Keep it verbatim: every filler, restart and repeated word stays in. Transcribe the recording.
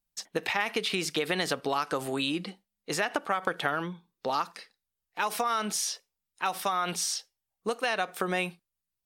The package he's given is a block of weed. Is that the proper term? Block? Alphonse! Alphonse! Look that up for me.